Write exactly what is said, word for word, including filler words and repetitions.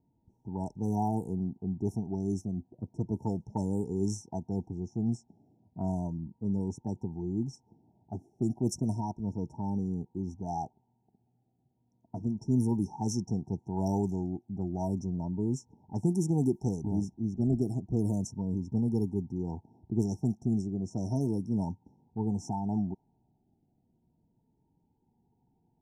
threat they are in, in different ways than a typical player is at their positions um, in their respective leagues. I think what's going to happen with Ohtani is that I think teams will be hesitant to throw the the larger numbers. I think he's going to get paid. Yeah. He's he's going to get paid handsomely. He's going to get a good deal because I think teams are going to say, hey, like, you know, we're going to sign him.